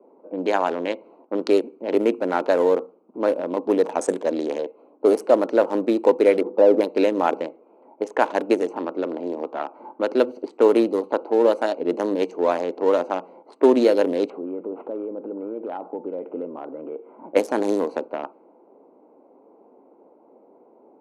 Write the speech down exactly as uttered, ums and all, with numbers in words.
India वालों ने उनके रिमेक बनाकर और मकबूलियत हासिल कर ली है, तो इसका मतलब हम भी कॉपीराइट स्ट्राइक या क्लेम मार दें, इसका हरगिज़ ऐसा मतलब नहीं होता। मतलब स्टोरी दोस्तों थोड़ा सा रिदम मैच हुआ है, थोड़ा सा स्टोरी अगर मैच हुई है तो इसका ये मतलब नहीं है कि आप कॉपीराइट क्लेम मार देंगे, ऐसा नहीं हो सकता।